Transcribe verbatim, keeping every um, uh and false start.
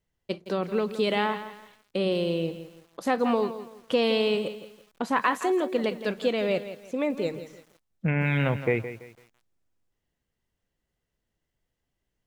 director lo quiera, eh, o sea, como que, o sea, hacen lo que el lector quiere ver, ¿sí me entiendes? Mm, ok.